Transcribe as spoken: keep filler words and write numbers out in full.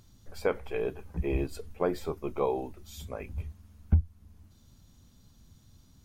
Accepted is Place of the Gold Snake.